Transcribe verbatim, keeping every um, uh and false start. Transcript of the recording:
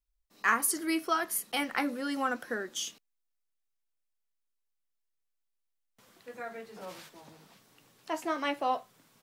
acid reflux, and I really want to purge. The garbage is overflowing. That's not my fault.